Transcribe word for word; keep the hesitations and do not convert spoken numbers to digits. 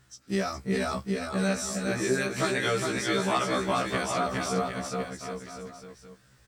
Yeah, yeah, yeah. And that's, and that's, and that kind of goes into a lot of our podcasts.